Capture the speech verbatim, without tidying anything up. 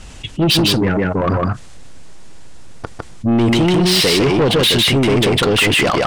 听什么样的歌？你听谁或者是听哪种歌曲需要？